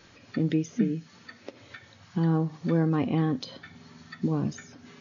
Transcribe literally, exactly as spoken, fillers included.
in B C, uh, where my aunt was.